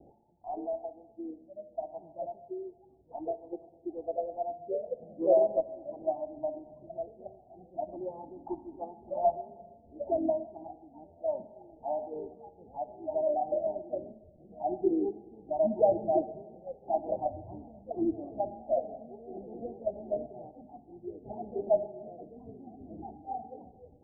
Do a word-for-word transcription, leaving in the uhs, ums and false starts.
আমরা তাদেরকে টাকা জানাচ্ছি, আমরা তাদের কৃতজ্ঞতা জানাচ্ছি। আমাদের মাঝে এখনই আমাদের কর্তৃক অনুষ্ঠান হবে ইনশাআল্লাহ। সমাজের ঘোষণাও আমাদের আজকে যারা লাগে আছেন আজকে যারা তাদের হাতে